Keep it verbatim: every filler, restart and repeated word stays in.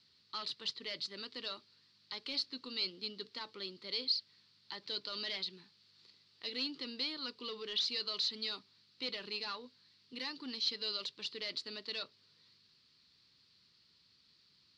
als Pastorets de Mataró aquest document d'indubtable interès a tot el Maresme. Agraïm també la col·laboració del senyor Pere Rigau, gran coneixedor dels Pastorets de Mataró.